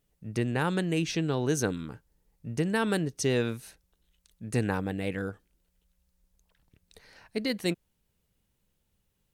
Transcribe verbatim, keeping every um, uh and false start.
denominationalism, denominative, denominator. I did think